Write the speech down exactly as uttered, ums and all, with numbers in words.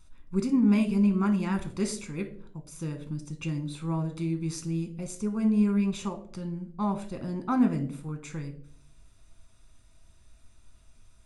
"We didn't make any money out of this trip," observed Mister James rather dubiously as they were nearing Shopton after an uneventful trip.